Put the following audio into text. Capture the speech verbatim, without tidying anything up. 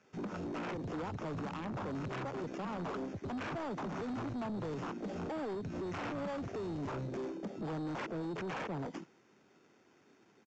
Simply upload your answer, set your time, and search a range of numbers, all with zero fees. When the stage is set.